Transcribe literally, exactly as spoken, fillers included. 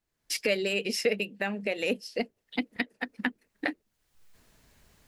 कलेश, एकदम कलेश।